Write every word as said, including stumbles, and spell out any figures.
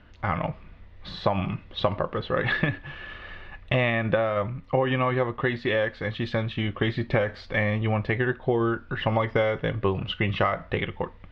I don't know, some some purpose, right? And um, or you know, you have a crazy ex and she sends you crazy text and you want to take her to court or something like that, then boom, screenshot, take it to court.